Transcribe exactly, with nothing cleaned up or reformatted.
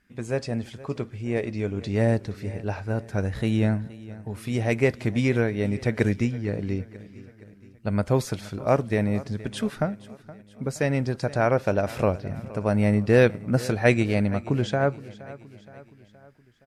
بالذات يعني في الكتب هي إيديولوجيات وفيها لحظات تاريخية وفي حاجات كبيرة يعني تجريدية اللي لما توصل في الأرض يعني بتشوفها، بس يعني أنت تتعرف على أفراد يعني. طبعا يعني ده نفس الحاجة يعني مع كل شعب